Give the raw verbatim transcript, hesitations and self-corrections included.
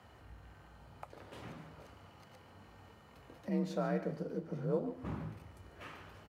Inside of the upper hull.